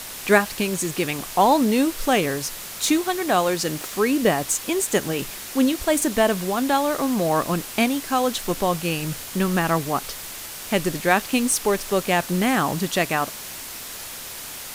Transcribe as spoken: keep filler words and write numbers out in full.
DraftKings is giving all new players two hundred dollars in free bets instantly when you place a bet of one dollar or more on any college football game, no matter what. Head to the DraftKings Sportsbook app now to check out